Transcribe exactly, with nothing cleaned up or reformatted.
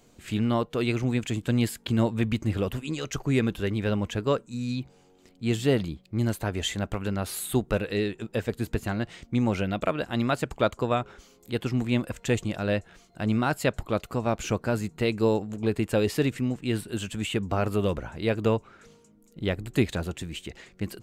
film, no to jak już mówiłem wcześniej, to nie jest kino wybitnych lotów i nie oczekujemy tutaj nie wiadomo czego i jeżeli nie nastawiasz się naprawdę na super y, efekty specjalne, mimo że naprawdę animacja poklatkowa, ja to już mówiłem wcześniej, ale animacja poklatkowa przy okazji tego, w ogóle tej całej serii filmów jest rzeczywiście bardzo dobra, jak do jak dotychczas oczywiście, więc